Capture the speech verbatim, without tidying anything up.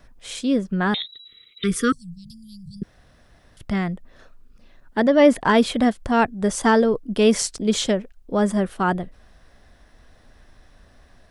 She is mad. I saw her running left hand. Otherwise, I should have thought the sallow Geistlicher was her father.